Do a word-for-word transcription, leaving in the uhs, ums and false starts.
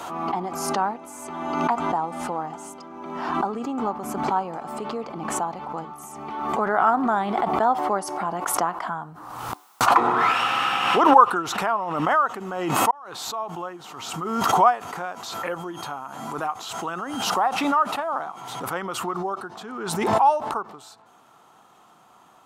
And it starts at Bell Forest, a leading global supplier of figured and exotic woods. Order online at bell forest products dot com. Woodworkers count on American-made Forest saw blades for smooth, quiet cuts every time, without splintering, scratching, or tear-outs. The famous Woodworker two is the all-purpose